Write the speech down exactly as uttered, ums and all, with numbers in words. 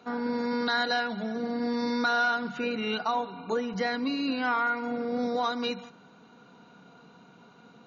أن لهم ما في الأرض جميعا ومثله